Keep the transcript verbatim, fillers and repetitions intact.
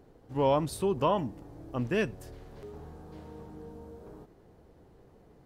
Bro, I'm so dumb. I'm dead.